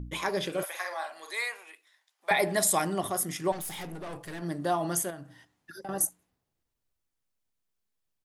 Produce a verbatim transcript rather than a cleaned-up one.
حاجه شغال في حاجه مع المدير، بعد نفسه عننا خالص، مش اللي هو مصاحبنا بقى والكلام من ده، ومثلا أنا مثلا